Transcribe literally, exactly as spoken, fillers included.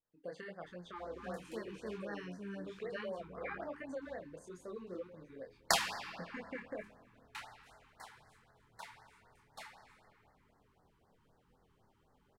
انت شايف عشان شعرك سيب سيب بقى عشان انا مش عارف هو كان زمان بس بستخدمه دلوقتي ما تقلقش.